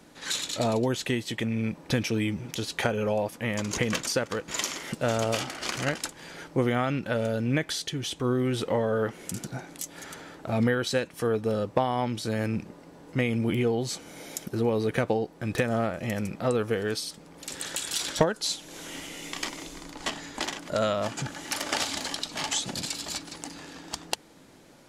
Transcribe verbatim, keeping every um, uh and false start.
Uh, worst case, you can potentially just cut it off and paint it separate. Uh, Alright, moving on. Uh, next two sprues are a mirror set for the bombs and main wheels, as well as a couple antenna and other various parts. Uh,